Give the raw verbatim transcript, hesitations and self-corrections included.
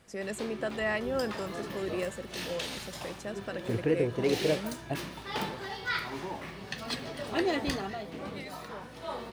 a mitad de año, entonces podría ser como en esas fechas para que espérate, me tiene que esperar.